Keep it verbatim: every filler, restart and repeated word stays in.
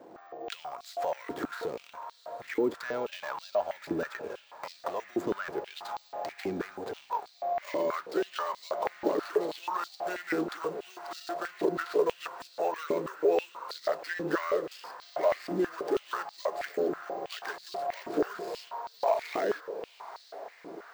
Georgetown and Atlanta Hawks legend, and global philanthropist, Dickie Mableton Poe. I think I'm my friends already been able to give information of the people on the wall, and I think God blessed me with a great platform. I can use my voice, my height,